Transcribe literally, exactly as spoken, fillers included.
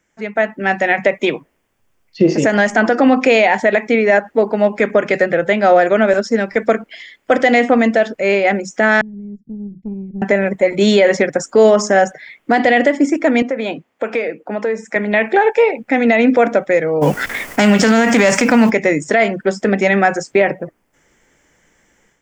bien para mantenerte activo. Sí, O sea, sí. no es tanto como que hacer la actividad o como que porque te entretenga o algo novedoso, sino que por, por tener, fomentar eh, amistad, mantenerte al día de ciertas cosas, mantenerte físicamente bien. Porque, como tú dices, caminar, claro que caminar importa, pero hay muchas más actividades que como que te distraen, incluso te mantienen más despierto.